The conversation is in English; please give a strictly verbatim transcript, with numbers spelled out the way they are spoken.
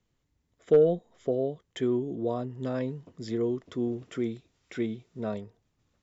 four four two one nine Zero two three three nine